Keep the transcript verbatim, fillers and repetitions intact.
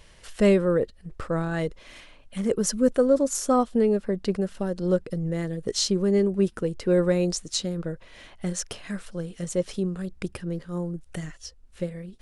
favorite and pride, and it was with a little softening of her dignified look and manner that she went in weekly to arrange the chamber as carefully as if he might be coming home that very